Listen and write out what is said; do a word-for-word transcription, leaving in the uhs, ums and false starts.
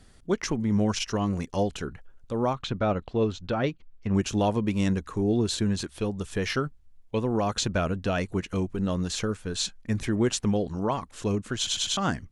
Which will be more strongly altered, the rocks about a closed dike, in which lava began to cool as soon as it filled the fissure, or the rocks about a dike which opened on the surface and through which the molten rock flowed for some time?